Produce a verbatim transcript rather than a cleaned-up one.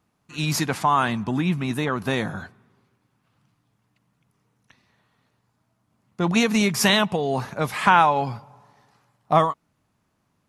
easy to find. Believe me, they are there. But we have the example of how our